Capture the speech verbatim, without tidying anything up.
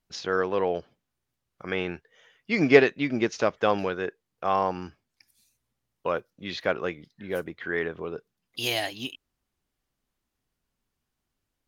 They're a little, I mean, you can get it, you can get stuff done with it. Um, but you just got to like, you got to be creative with it. Yeah. You,